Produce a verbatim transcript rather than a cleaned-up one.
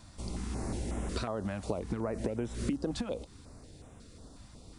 powered manned flight. The Wright brothers beat them to it.